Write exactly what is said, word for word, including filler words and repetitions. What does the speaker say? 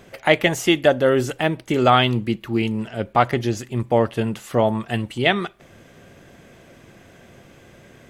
I can see that there is empty line between uh, packages imported from N P M